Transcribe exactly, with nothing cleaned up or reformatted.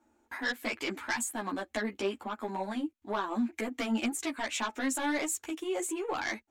Perfect impress them on the third date guacamole? Well, good thing Instacart shoppers are as picky as you are.